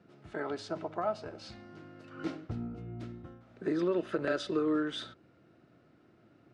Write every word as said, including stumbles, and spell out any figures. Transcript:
Fairly simple process. These little finesse lures